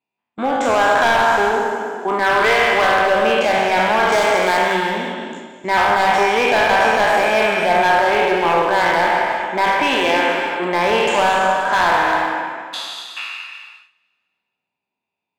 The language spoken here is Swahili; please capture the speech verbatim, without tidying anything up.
Mto wa Kafu una urefu wa kilomita mia moja themanini na unatiririka katika sehemu za magharibi mwa Uganda na pia unaitwa Kara.